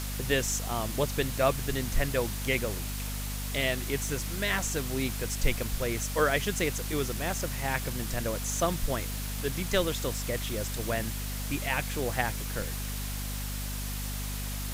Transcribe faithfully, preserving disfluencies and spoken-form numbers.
this um, what's been dubbed the Nintendo Giga Leak, and it's this massive leak that's taken place, or I should say it's, it was a massive hack of Nintendo at some point. The details are still sketchy as to when the actual hack occurred.